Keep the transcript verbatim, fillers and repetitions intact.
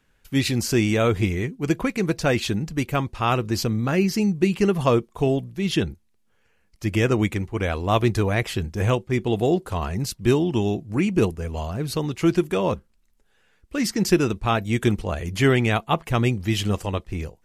Vision C E O here with a quick invitation to become part of this amazing beacon of hope called Vision. Together we can put our love into action to help people of all kinds build or rebuild their lives on the truth of God. Please consider the part you can play during our upcoming Vision-a-thon appeal.